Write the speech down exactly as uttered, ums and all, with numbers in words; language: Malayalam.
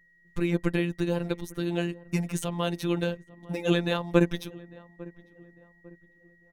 പ്രിയപ്പെട്ട എഴുത്തുകാരന്റെ പുസ്തകങ്ങൾ എനിക്ക് സമ്മാനിച്ചുകൊണ്ട് നിങ്ങൾ എന്നെ അമ്പരപ്പിച്ചു.